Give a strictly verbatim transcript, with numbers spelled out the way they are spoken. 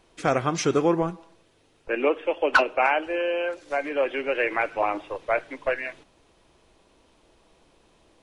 فراهم شده قربان؟ به لطف خدا بله، ولی راجع به قیمت با هم صحبت میکنیم.